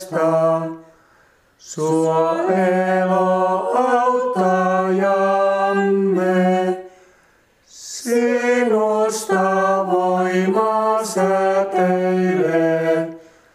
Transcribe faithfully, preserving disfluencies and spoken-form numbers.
Sua elo auttajamme, sinusta voima säteilee.